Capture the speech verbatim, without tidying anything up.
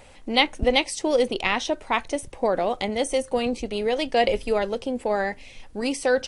Next, the next tool is the ASHA Practice Portal, and this is going to be really good if you are looking for research